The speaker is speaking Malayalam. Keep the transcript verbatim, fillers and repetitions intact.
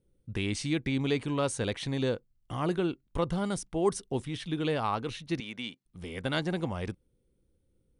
ദേശീയ ടീമിലേക്കുള്ള സെലക്ഷനില് ആളുകൾ പ്രധാന സ്പോട്സ് ഒഫീഷ്യലുകളെ ആകർഷിച്ച രീതി വേദനാജനകമായിരുന്നു.